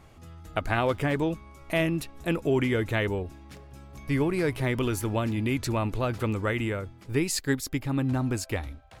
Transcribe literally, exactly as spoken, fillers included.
a power cable and an audio cable. The audio cable is the one you need to unplug from the radio. These scripts become a numbers game.